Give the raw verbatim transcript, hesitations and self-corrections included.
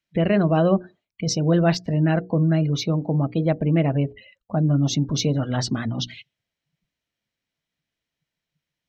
de renovado que se vuelva a estrenar con una ilusión como aquella primera vez cuando nos impusieron las manos.